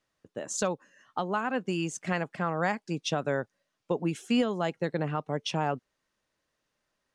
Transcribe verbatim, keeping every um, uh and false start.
with this. So a lot of these kind of counteract each other, but we feel like they're going to help our child